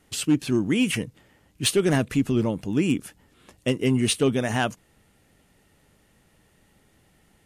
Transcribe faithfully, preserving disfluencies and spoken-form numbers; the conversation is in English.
sweep through a region, you're still going to have people who don't believe. And, and you're still going to have